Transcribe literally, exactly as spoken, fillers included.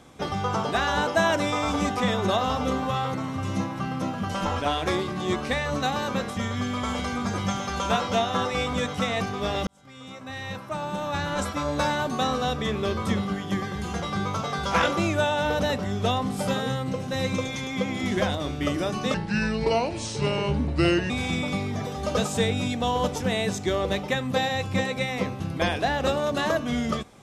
Now, darling, you can love me one. Darling, you can love me two. Now, darling, you can't love me. Therefore, I still love my love belong to you. I'll be on a good long someday. I'll be on the good long someday. The same old train's gonna come back again. My little my blues.